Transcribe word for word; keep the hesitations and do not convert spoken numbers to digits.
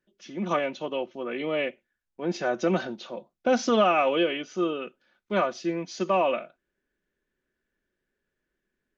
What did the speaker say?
挺讨厌臭豆腐的，因为闻起来真的很臭。但是吧，我有一次不小心吃到了。